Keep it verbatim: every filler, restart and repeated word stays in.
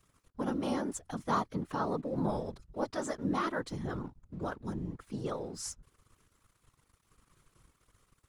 When a man's of that infallible mold, what does it matter to him what one feels?